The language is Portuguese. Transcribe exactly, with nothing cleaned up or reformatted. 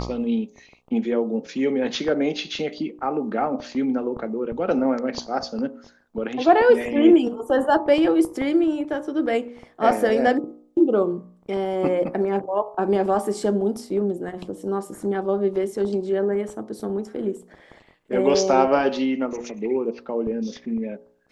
pensando em, em ver algum filme. Antigamente tinha que alugar um filme na locadora, agora não, é mais fácil, né? Agora, a gente agora é o streaming, você zapeia o streaming e tá tudo bem. Nossa, é, eu ainda me lembro, é, a, minha avó, a minha avó assistia muitos filmes, né? Falei assim, nossa, se minha avó vivesse hoje em dia, ela ia ser uma pessoa muito feliz. Eu é... gostava de ir na locadora, ficar olhando assim,